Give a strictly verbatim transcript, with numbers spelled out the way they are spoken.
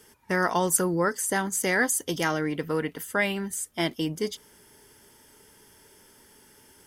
There are also works downstairs, a gallery devoted to frames, and a digital